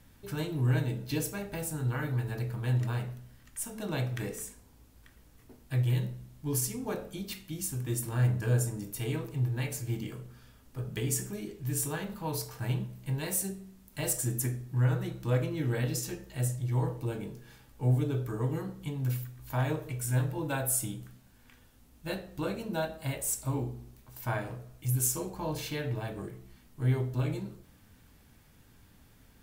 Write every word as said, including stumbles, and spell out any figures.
Playing run it just by passing an argument at the command line, something like this. Again, we'll see what each piece of this line does in detail in the next video, but basically this line calls claim and asks it, asks it to run a plugin you registered as your plugin over the program in the file example.c. That plugin.so file is the so-called shared library, where your plugin